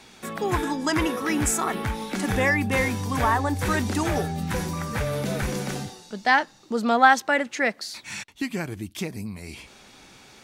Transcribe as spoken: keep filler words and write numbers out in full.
Over the lemony green sun to Berry Berry Blue Island for a duel. But that was my last bite of tricks. You gotta be kidding me.